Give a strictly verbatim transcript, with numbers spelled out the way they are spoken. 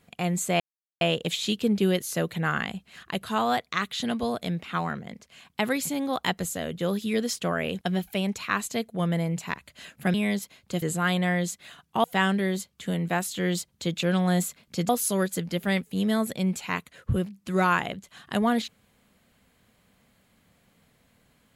and say, if she can do it, so can I. I call it actionable empowerment. Every single episode, you'll hear the story of a fantastic woman in tech, from engineers to designers, all founders to investors to journalists to all sorts of different females in tech who have thrived. I want to